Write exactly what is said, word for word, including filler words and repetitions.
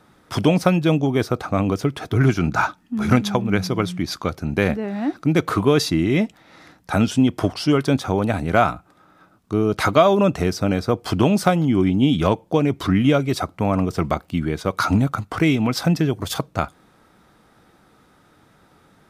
부동산 정국에서 당한 것을 되돌려준다. 뭐 이런 차원으로 해석할 수도 있을 것 같은데 네. 근데 그것이 단순히 복수열전 차원이 아니라 그 다가오는 대선에서 부동산 요인이 여권에 불리하게 작동하는 것을 막기 위해서 강력한 프레임을 선제적으로 쳤다.